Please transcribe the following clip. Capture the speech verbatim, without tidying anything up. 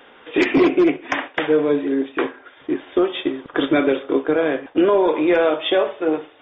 Туда возили всех из Сочи, из Краснодарского края. Но я общался